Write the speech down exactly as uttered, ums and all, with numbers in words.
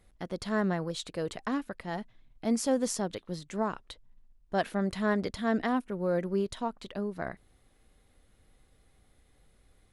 At the time I wished to go to Africa, and so the subject was dropped, but from time to time afterward we talked it over.